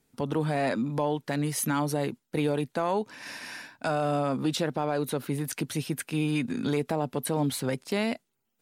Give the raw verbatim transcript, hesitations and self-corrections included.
Po druhé, bol tenis naozaj prioritou. Vyčerpávajúco fyzicky, psychicky lietala po celom svete